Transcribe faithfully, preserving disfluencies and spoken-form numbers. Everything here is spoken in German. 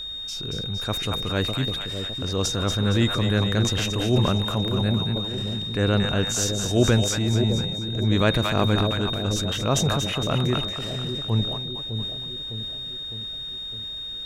im Kraftstoffbereich gibt. Also aus der Raffinerie kommt ja ein ganzer Strom an Komponenten, der dann als Rohbenzin irgendwie weiterverarbeitet wird, was den Straßenkraftstoff angeht. Und